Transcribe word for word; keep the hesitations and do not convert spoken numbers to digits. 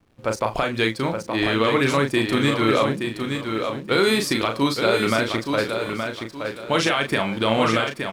passe par Prime directement par et Prime vraiment les gens étaient étonnés de ah étaient étonnés de ah oui c'est gratos là le match express le match express moi j'ai arrêté au bout d'un moment le match